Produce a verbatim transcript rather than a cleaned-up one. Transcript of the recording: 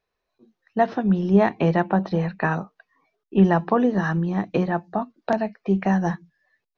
La família era patriarcal i la poligàmia era poc practicada.